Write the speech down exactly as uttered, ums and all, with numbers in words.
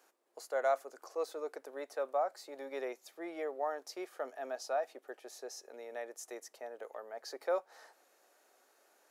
We'll start off with a closer look at the retail box. You do get a three-year warranty from M S I if you purchase this in the United States, Canada, or Mexico.